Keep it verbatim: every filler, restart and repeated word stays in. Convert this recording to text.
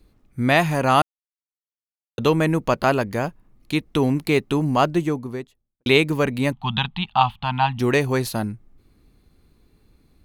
ਮੈਂ ਹੈਰਾਨ ਜਦੋਂ ਮੈਨੂੰ ਪਤਾ ਲੱਗਾ ਕਿ ਧੂਮਕੇਤੂ ਮੱਧ ਯੁੱਗ ਵਿੱਚ ਪਲੇਗ ਵਰਗੀਆਂ ਕੁਦਰਤੀ ਆਫ਼ਤਾਂ ਨਾਲ ਜੁੜੇ ਹੋਏ ਸਨ।